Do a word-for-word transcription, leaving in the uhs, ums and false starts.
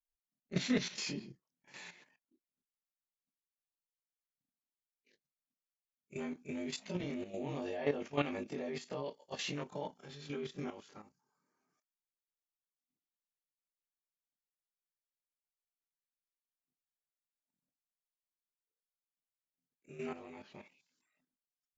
Sí. No, no he visto ninguno de Idols. Bueno, mentira, he visto Oshinoko, ese sí lo he visto y me ha gustado. No lo conozco.